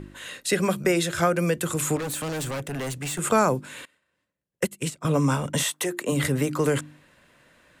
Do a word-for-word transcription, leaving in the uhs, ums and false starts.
zich mag bezighouden met de gevoelens van een zwarte lesbische vrouw. Het is allemaal een stuk ingewikkelder